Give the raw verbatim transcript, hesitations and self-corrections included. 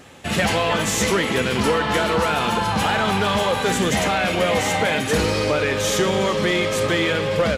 Kept on streaking and word got around. I don't know if this was time well spent, but it sure beats being president.